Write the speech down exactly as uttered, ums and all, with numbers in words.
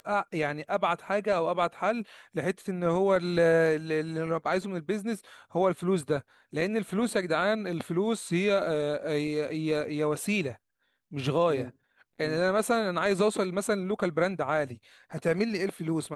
أ- يعني ابعد حاجه او ابعد حل لحته ان هو ال- ال- اللي انا ببقى عايزه من البيزنس هو الفلوس ده. لان الفلوس يا جدعان، الفلوس هي آه، هي هي هي وسيله مش غايه. مم. يعني مم. انا مثلا انا عايز اوصل مثلا لوكال براند عالي، هتعمل لي ايه الفلوس؟